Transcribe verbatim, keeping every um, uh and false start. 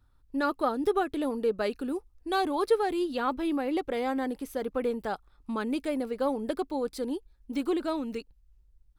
నాకు అందుబాటులో ఉండే బైకులు నా రోజువారీ యాభై మైళ్ల ప్రయాణానికి సరిపడేంత మన్నికైనవిగా ఉండకపోవచ్చని దిగులుగా ఉంది.